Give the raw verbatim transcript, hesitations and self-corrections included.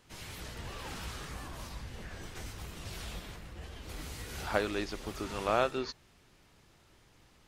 Raio laser por todos os lados.